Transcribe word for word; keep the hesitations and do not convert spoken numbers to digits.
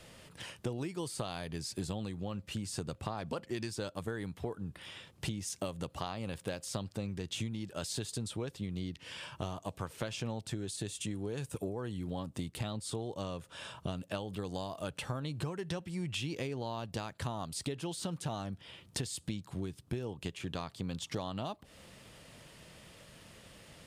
The legal side is, is only one piece of the pie, but it is a, a very important piece of the pie. And if that's something that you need assistance with, you need uh, a professional to assist you with, or you want the counsel of an elder law attorney, go to W G A law dot com. Schedule some time to speak with Bill. Get your documents drawn up.